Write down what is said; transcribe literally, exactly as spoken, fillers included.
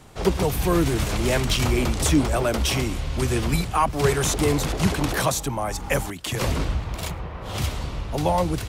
Look no further than the M G eighty-two L M G. With elite operator skins, you can customize every kill. Along with